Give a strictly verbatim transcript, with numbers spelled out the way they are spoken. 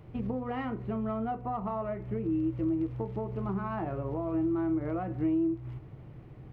He bore Ansem run up a holler tree to me, put both of my high, the wall in my mirror I dream.